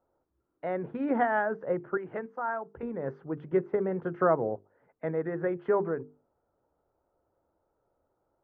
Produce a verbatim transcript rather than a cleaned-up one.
And he has a prehensile penis, which gets him into trouble. And it is a children.